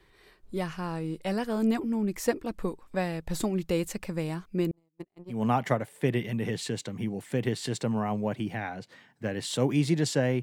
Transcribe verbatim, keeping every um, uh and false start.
Jeg har allerede nævnt nogle eksempler på, hvad personlige data kan være, men he will not try to fit it into his system. He will fit his system around what he has. That is so easy to say,